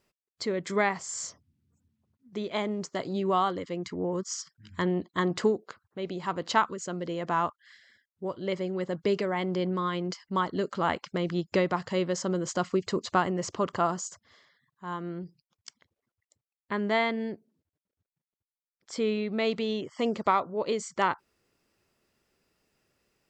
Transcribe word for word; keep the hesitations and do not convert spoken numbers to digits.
to address the end that you are living towards, and and talk, maybe have a chat with somebody about what living with a bigger end in mind might look like. Maybe go back over some of the stuff we've talked about in this podcast. Um, and then to maybe think about what is that